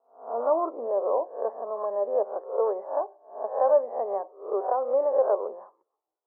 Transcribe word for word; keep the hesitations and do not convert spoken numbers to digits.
El nou ordinador, que s'anomenaria Factor S, estava dissenyat totalment a Catalunya.